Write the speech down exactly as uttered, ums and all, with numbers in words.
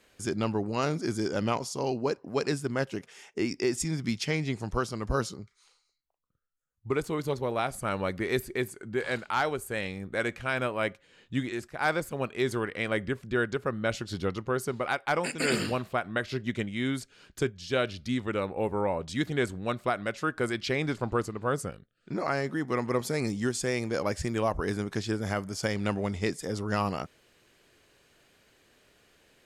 Is it number ones? Is it amount sold? What What is the metric? It, it seems to be changing from person to person. But that's what we talked about last time. Like it's it's and I was saying that it kind of like you it's either someone is or it ain't. Like different, there are different metrics to judge a person. But I, I don't think there's one flat metric you can use to judge divadom overall. Do you think there's one flat metric? Because it changes from person to person. No, I agree. But but I'm saying you're saying that like Cyndi Lauper isn't because she doesn't have the same number one hits as Rihanna.